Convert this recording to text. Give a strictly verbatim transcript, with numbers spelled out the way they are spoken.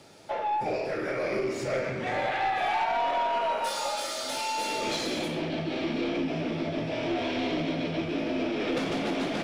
For the revolution!